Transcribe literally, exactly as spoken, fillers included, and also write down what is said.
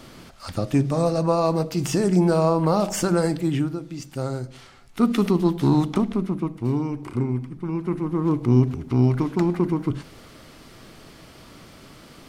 Attends, tu pas là-bas, ma petite Célina, Marcelin qui joue de pistin.